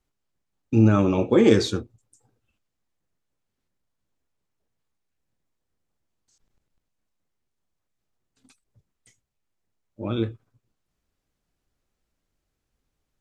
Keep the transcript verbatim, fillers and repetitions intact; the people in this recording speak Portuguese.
Não, não conheço. Olha.